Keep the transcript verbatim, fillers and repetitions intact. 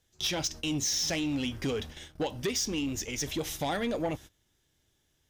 just insanely good. What this means is if you're firing at one of